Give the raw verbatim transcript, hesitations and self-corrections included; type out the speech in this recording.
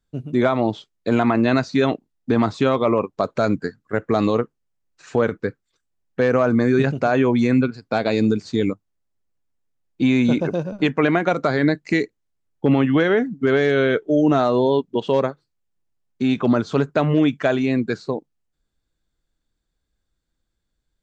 Ujú. Digamos, en la mañana hacía demasiado calor, bastante, resplandor fuerte, pero al mediodía estaba lloviendo y se estaba cayendo el cielo. Y, y el problema de Cartagena es que como llueve, llueve una, dos, dos horas, y como el sol está muy caliente, eso